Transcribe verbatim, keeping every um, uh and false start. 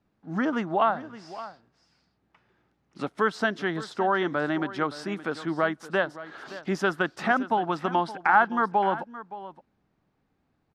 really was. Really was. There's a first century historian by the name of Josephus who writes this. He says, the temple was the most admirable of